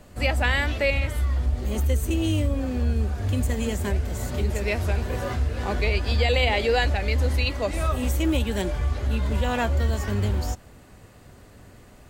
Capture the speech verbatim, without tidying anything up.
¿Días antes? Este sí, un quince días antes. quince días antes. Ok, ¿y ya le ayudan también sus hijos? Y sí me ayudan, y pues ya ahora todas vendemos.